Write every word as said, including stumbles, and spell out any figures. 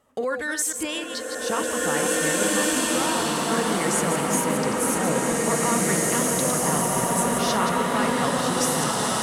Order state. Shopify is there to help you grow. Whether you're selling scented soap or offering outdoor outfits, Shopify helps you sell.